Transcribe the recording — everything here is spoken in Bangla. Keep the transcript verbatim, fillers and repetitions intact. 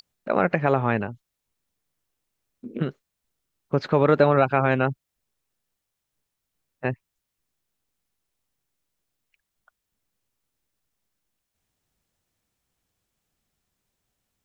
তেমন একটা খেলা হয় না। হুম, খোঁজ খবরও তেমন রাখা হয় না। হ্যাঁ,